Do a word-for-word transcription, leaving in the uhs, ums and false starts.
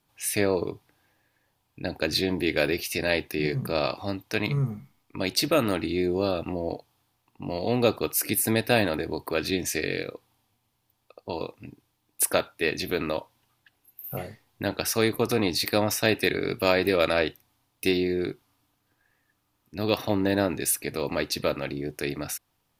背負うなんか準備ができてないといううん、か、本当に、うん、まあ一番の理由はもう、もう音楽を突き詰めたいので、僕は人生を使って自分の、はい。なんかそういうことに時間を割いてる場合ではないっていうのが本音なんですけど、まあ一番の理由と言います。